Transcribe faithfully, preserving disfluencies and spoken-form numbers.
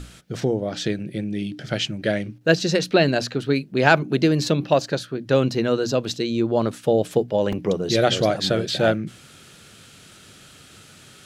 the four of us in in the professional game. Let's just explain this, because we we haven't we do in some podcasts, we don't in others. Obviously, you're one of four footballing brothers. Yeah, that's right. So it's um,